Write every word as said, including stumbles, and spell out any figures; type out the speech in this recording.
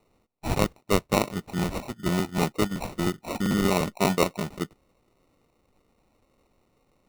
Chaque data est une graphique de mouvement T D C simulée un combat complet.